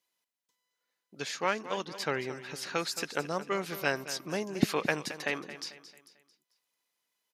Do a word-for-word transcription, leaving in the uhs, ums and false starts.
The Shrine Auditorium has hosted a number of events mainly for entertainment.